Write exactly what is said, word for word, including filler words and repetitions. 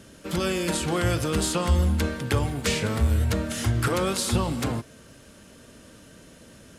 Place where the sun don't shine, 'cause someone